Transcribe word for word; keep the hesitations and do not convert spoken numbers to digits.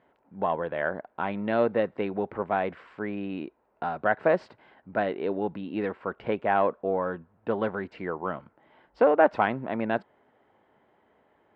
while we're there. I know that they will provide free uh, breakfast, but it will be either for takeout or delivery to your room. So that's fine. I mean, that's